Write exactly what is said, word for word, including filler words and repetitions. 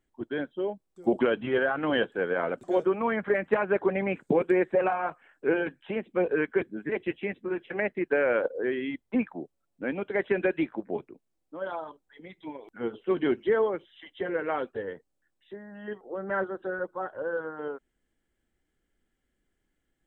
cu dânsul, cu clădirea, nu este reală. Podul nu influențează cu nimic. Podul este la zece cincisprezece metri de dicul. Noi nu trecem de dic cu podul. Noi am primit un studiu Geos și celelalte și urmează să fac...